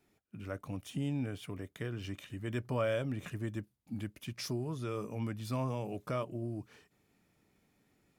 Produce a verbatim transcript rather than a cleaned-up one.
de la cantine sur lesquels j'écrivais des poèmes, j'écrivais des, des petites choses euh, en me disant au cas où